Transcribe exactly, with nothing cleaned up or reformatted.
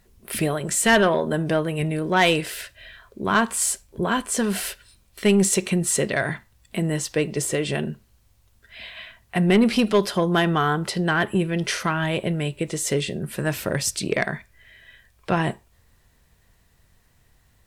feeling settled and building a new life. Lots, lots of things to consider in this big decision. And many people told my mom to not even try and make a decision for the first year. But